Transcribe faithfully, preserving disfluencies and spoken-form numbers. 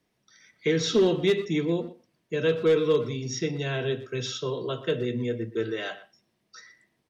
e il suo obiettivo era quello di insegnare presso l'Accademia di Belle Arti.